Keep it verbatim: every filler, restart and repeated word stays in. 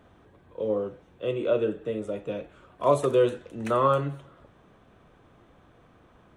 or any other things like that. Also, there's non